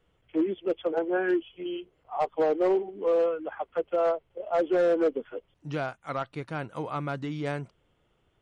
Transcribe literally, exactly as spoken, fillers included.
پێویست بە چەند هەنگاوێکی عاقلانە و لە حقیقەتە ئاژایە نەدەکات. جا عێراقیەکان ئەو ئامادەییان